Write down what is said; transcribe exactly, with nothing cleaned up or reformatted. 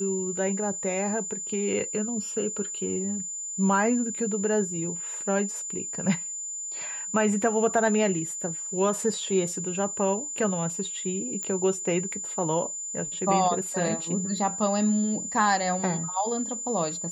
do- da Inglaterra, porque eu não sei porquê, mais do que o do Brasil. Freud explica, né? Mas então vou botar na minha lista. Vou assistir esse do Japão, que eu não assisti e que eu gostei do que tu falou. Eu achei bem Bota, o interessante. do Japão é, mu- cara, é uma É. aula antropológica.